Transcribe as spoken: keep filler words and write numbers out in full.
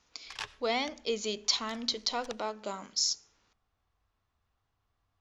When is it time to talk about guns?